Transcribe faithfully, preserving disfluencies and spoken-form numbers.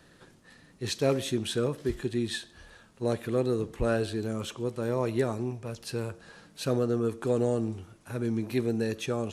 establish himself, because he's, like a lot of the players in our squad, they are young, but uh, some of them have gone on, having been given their chance